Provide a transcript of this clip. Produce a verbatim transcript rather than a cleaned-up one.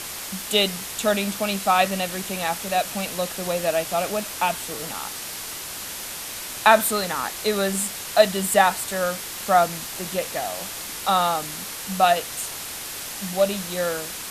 Did turning twenty-five and everything after that point look the way that I thought it would? Absolutely not. Absolutely not. It was a disaster from the get-go. Um, but what a year